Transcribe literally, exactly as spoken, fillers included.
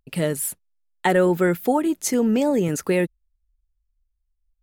because at over forty-two million square